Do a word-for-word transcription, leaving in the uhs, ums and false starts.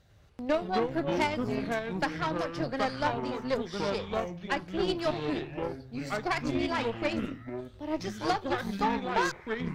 No one prepares you for how much you're gonna love these little shits. I clean your poop. You scratch me like crazy, but I just love you so much.